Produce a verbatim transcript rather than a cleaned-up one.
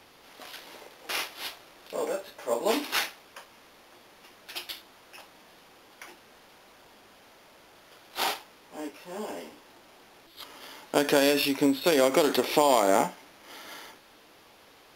Well, that's a problem. Okay. Okay, as you can see, I got it to fire,